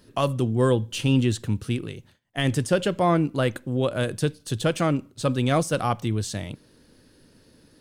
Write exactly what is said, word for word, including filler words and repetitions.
of the world changes completely. And to touch upon like what uh, to to touch on something else that Opti was saying,